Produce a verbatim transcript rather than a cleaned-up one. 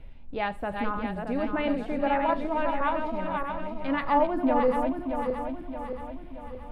Yes, that's that, not yeah, to do with my industry, but I watch a lot of travel channels, and I always notice